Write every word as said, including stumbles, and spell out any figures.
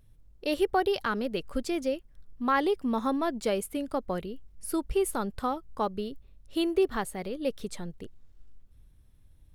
ଏହିପରି ଆମେ ଦେଖୁଛେ ଯେ, ମାଲିକ୍ ମହମ୍ମଦ୍ ଜୈସିଙ୍କ ପରି ସୁଫି ସନ୍ଥ, କବି ହିନ୍ଦୀ ଭାଷାରେ ଲେଖିଛନ୍ତି ।